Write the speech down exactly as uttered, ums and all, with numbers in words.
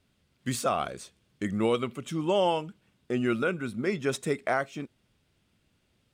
Besides, ignore them for too long, and your lenders may just take action